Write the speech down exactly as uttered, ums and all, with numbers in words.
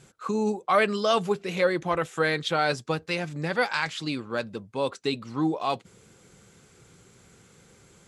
who are in love with the Harry Potter franchise, but they have never actually read the books. They grew up